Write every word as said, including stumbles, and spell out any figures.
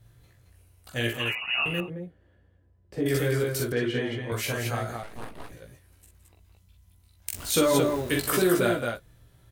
And if you me, take a visit to Beijing or Shanghai. So, so it's clear that, that